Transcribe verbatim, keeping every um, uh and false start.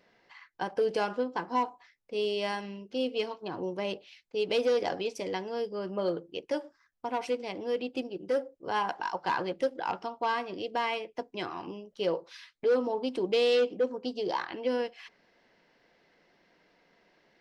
uh, tự chọn phương pháp học. Thì um, cái việc học nhóm cũng vậy, thì bây giờ giáo viên sẽ là người gợi mở kiến thức, còn học sinh là người đi tìm kiến thức và báo cáo kiến thức đó thông qua những cái bài tập nhóm, kiểu đưa một cái chủ đề, đưa một cái dự án rồi